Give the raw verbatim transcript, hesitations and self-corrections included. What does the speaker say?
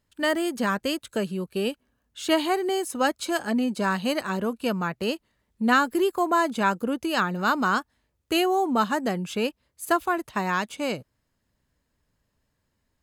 કમિશનરે જાતે જ કહ્યું કે, શહેરને સ્વચ્છ અને જાહેર આરોગ્ય માટે, નાગરિકોમાં જાગૃતિ આણવામાં, તેઓ મહદઅંશે સફળ થયા છે.